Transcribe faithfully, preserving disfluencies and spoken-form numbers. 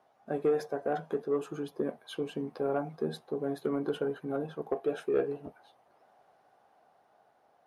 Hay que destacar que todos sus, sus integrantes tocan instrumentos originales o copias fidedignas.